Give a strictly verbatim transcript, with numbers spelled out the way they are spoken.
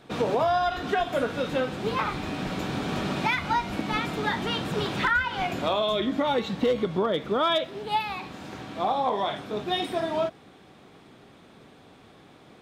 A lot of jumping assistance. Yeah. That was, that's what makes me tired. Oh, you probably should take a break, right? Yes. All right. So thanks, everyone.